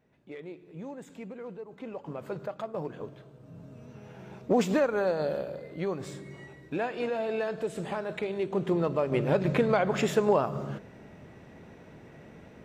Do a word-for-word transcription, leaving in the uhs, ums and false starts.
يعني يونس كي بلعوا داروا كي اللقمه فالتقمه الحوت. واش دار يونس؟ لا اله الا انت سبحانك اني كنت من الظالمين. هذه الكلمه عبوكش يسموها